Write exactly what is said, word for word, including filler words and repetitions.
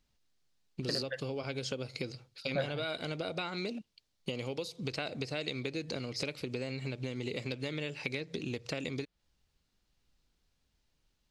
بالظبط، هو حاجه شبه كده، فاهم. انا بقى انا بقى بعمل، يعني هو بص، بتاع بتاع الامبيدد، انا قلت لك في البدايه ان احنا بنعمل ايه، احنا بنعمل الحاجات اللي بتاع الامبيدد